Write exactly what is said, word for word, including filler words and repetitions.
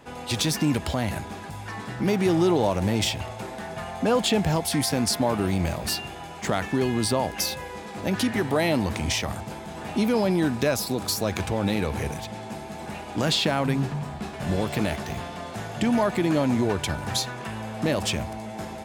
You just need a plan. Maybe a little automation. MailChimp helps you send smarter emails, track real results, and keep your brand looking sharp, even when your desk looks like a tornado hit it. Less shouting, more connecting. Do marketing on your terms. MailChimp.